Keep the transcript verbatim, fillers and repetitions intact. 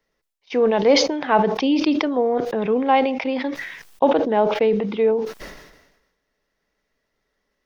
Sjoernalisten hawwe tiisdeitemoarn in rûnleiding krigen op it melkfeebedriuw.